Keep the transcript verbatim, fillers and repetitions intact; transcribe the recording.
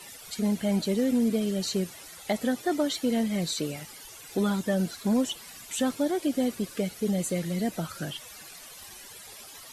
Çin'in pencere önünde eğleşip etrafta baş verən hər şeyə, qulaqdan tutmuş, uşaqlara qədər diqqətli nəzərlərə baxır.